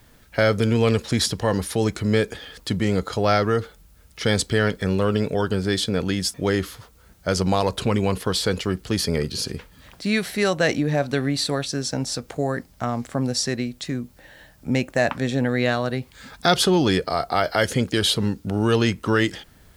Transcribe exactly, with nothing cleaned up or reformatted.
have the New London Police Department fully commit to being a collaborative, transparent, and learning organization that leads the way as a model twenty-first century policing agency. Do you feel that you have the resources and support um, from the city to make that vision a reality? Absolutely. I, I think there's some really great